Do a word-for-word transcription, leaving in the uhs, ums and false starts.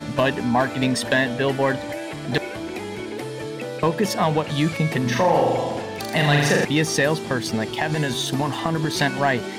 budget marketing spent, billboards. Focus on what you can control. And like I said, be a salesperson. Like Kevin is one hundred percent right.